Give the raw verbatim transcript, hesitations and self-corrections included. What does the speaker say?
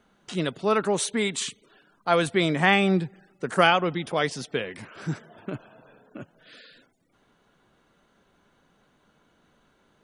In a political speech, I was being hanged, the crowd would be twice as big.